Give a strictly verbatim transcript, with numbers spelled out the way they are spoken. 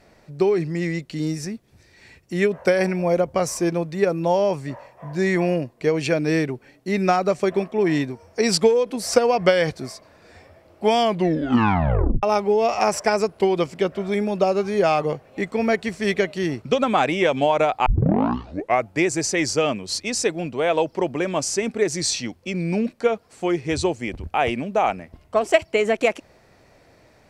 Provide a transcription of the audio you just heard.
dois mil e quinze e o término era para ser no dia nove de um, que é o janeiro, e nada foi concluído. Esgotos, céu abertos. Quando alagou as casas todas, fica tudo inundada de água. E como é que fica aqui? Dona Maria mora há dezesseis anos e, segundo ela, o problema sempre existiu e nunca foi resolvido. Aí não dá, né? Com certeza que aqui